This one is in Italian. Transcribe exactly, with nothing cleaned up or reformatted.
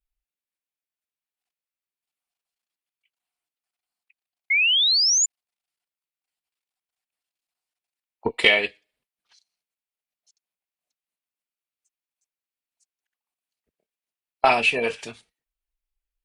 Ok. Ah, certo.